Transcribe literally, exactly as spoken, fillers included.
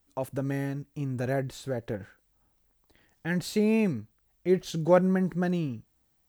of the man in the red sweater. And same, it's government money.